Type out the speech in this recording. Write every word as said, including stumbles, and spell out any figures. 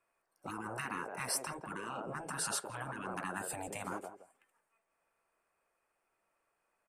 La bandera és temporal mentre s'escull una bandera definitiva.